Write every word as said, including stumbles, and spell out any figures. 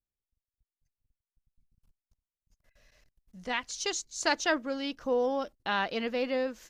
That's just such a really cool, uh, innovative